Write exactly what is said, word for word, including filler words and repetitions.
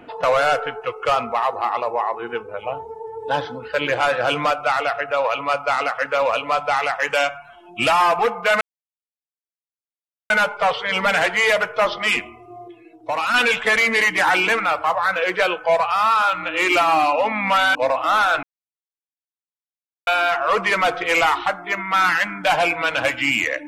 محتويات الدكان بعضها على بعض يذبها، لا لازم نخلي هاي هالمادة على حدة وهالمادة على حدة وهالمادة على حدة. لا بد من التصنيف، المنهجية بالتصنيف. القرآن الكريم يريد يعلمنا. طبعا اجى القرآن الى امة قرآن عدمت الى حد ما عندها المنهجية،